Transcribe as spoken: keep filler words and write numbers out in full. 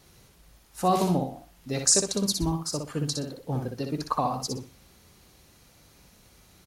Furthermore, the acceptance marks are printed on the debit cards of